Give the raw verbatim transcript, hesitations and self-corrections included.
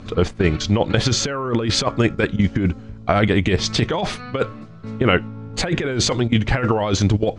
of things. Not necessarily something that you could, uh, I guess, tick off, but, you know, take it as something you'd categorize into what